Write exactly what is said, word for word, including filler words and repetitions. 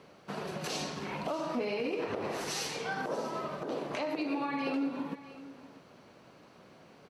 Okay. Every morning